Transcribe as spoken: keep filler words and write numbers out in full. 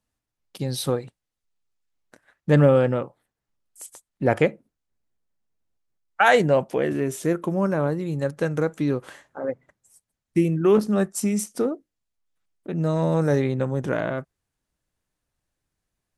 ¿Quién soy? De nuevo, de nuevo. ¿La qué? Ay, no puede ser. ¿Cómo la va a adivinar tan rápido? A ver, sin luz no existo. No, la adivinó muy rápido.